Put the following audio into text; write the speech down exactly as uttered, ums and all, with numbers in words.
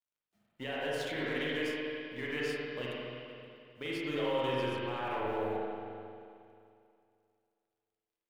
Yeah, that's true. And you're just you're just like basically all it is is I had a role.